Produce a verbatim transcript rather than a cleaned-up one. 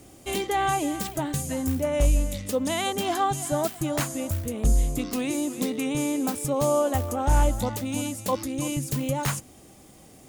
Each passing day, so many hearts are filled with pain. The grief within my soul, I cry for peace, for peace we ask.